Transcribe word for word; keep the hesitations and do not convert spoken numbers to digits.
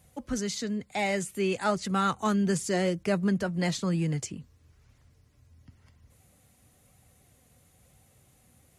Position as the Al-Jamaah on this uh, government of national unity?